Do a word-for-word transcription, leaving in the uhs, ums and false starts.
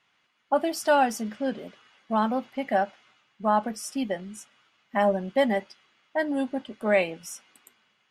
Other stars included Ronald Pickup, Robert Stephens, Alan Bennett, and Rupert Graves.